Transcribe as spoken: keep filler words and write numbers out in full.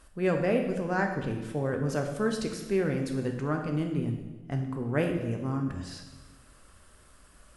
We obeyed with alacrity, for it was our first experience with a drunken Indian, and greatly alarmed us.